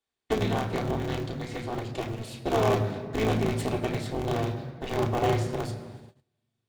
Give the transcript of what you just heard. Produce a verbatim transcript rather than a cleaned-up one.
Allenati al momento che si fa nel tennis, però prima di iniziare con nessun, diciamo, palestra